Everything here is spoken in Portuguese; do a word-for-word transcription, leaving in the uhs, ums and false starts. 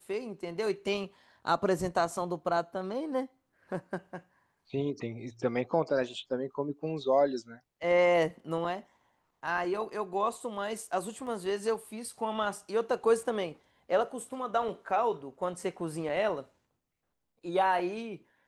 buffet, entendeu? E tem a apresentação do prato também, né? Sim, tem, isso também conta, né? A gente também come com os olhos, né? É, não é? Ah, eu, eu gosto mais. As últimas vezes eu fiz com a massa. E outra coisa também, ela costuma dar um caldo quando você cozinha ela. E aí.